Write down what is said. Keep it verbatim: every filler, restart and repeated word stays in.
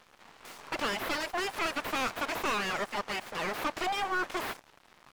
Okay, so we've moved over to, to this area of your booth now, so can you walk us